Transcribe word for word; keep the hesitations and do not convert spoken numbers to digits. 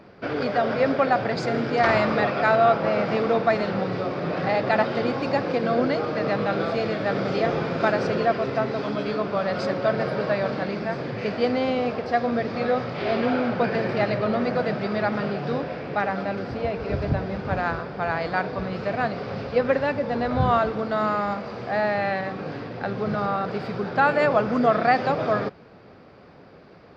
Y también por la presencia en mercados de, de Europa y del mundo. Eh, características que nos unen desde Andalucía y desde Almería para seguir apostando, como digo, por el sector de frutas y hortalizas, que, tiene, que se ha convertido en un potencial económico de primera magnitud para Andalucía y creo que también para, para el arco mediterráneo. Y es verdad que tenemos algunas, eh, algunas dificultades o algunos retos por